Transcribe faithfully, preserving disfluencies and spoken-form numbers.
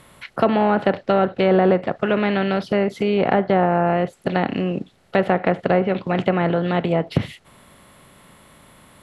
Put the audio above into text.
cómo va a ser todo al pie de la letra. Por lo menos no sé si allá es, tra- mm, pues acá es tradición como el tema de los mariachis.